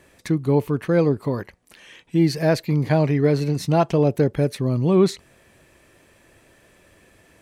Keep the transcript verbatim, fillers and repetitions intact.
to Gopher Trailer Court. He's asking county residents not to let their pets run loose.